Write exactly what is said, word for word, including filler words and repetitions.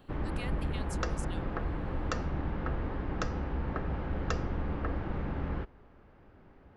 Again, the answer is no.